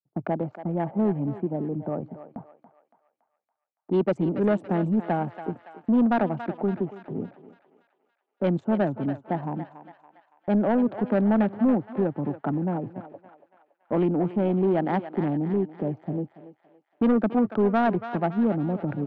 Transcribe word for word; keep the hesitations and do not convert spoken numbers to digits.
ja kädestä ja höyhen sivellin toisesta. Kiipesin ylöspäin hitaasti, niin varovasti kuin pystyin. En soveltunut tähän. En ollut kuten monet muut työporukkamme naiset. Olin usein liian äkkinäinen liikkeissäni. Minulta puuttui vaadittava hieno motoriikka.